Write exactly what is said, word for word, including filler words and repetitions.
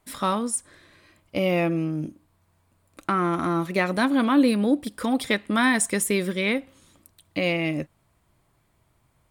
phrase euh, en, en regardant vraiment les mots, puis concrètement, est-ce que c'est vrai? Euh,